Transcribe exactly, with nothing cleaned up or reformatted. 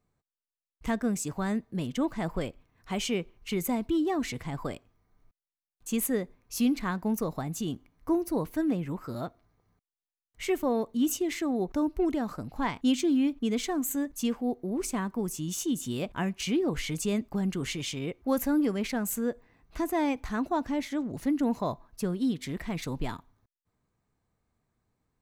他更喜欢每周开会，还是只在必要时开会？其次，巡查工作环境，工作氛围如何？是否一切事物都步调很快，以至于你的上司几乎无暇顾及细节，而只有时间关注事实？我曾有位上司，他在谈话开始五分钟后就一直看手表。